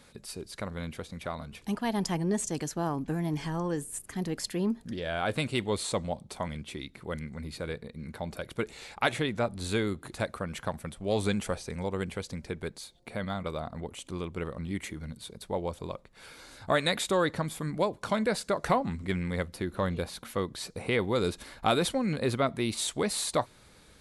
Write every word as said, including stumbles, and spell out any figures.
It's it's kind of an interesting challenge. And quite antagonistic as well. Burn in Hell is kind of extreme. Yeah, I think he was somewhat tongue-in-cheek when, when he said it in context. But actually, that Zug TechCrunch conference was interesting. A lot of interesting tidbits came out of that. I watched a little bit of it on YouTube, and it's it's well worth a look. All right, next story comes from, well, Coindesk dot com, given we have two Coindesk folks here with us. Uh, this one is about the Swiss stock